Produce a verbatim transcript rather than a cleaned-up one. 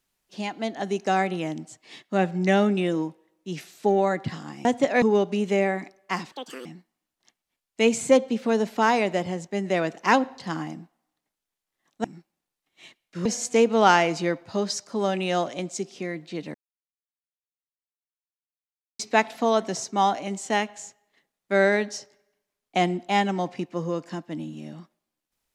encampment of the guardians who have known you before time, but the earth who will be there after time. They sit before the fire that has been there without time. Stabilize your post-colonial insecure jitter. Respectful of the small insects, birds, and animal people who accompany you.